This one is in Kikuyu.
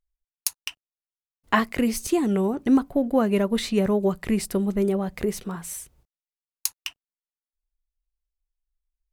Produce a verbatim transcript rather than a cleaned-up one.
Akristiano nĩ makũngũagĩra gũciarwo gwa Kristo mũthenya wa Christmas.